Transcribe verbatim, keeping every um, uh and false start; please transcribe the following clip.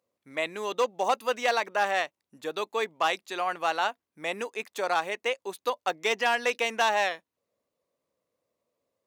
ਮੈਨੂੰ ਉਦੋਂ ਬਹੁਤ ਵਧੀਆ ਲੱਗਦਾ ਹੈ ਜਦੋਂ ਕੋਈ ਬਾਈਕ ਚਲਾਉਣ ਵਾਲਾ ਮੈਨੂੰ ਇੱਕ ਚੌਰਾਹੇ 'ਤੇ ਉਸ ਤੋਂ ਅੱਗੇ ਜਾਣ ਲਈ ਕਹਿੰਦਾ ਹੈ।